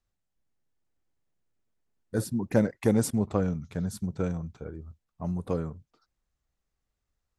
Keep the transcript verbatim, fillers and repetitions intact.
اسمه كان كان اسمه تايون، كان اسمه تايون تقريبا. عمو تايون.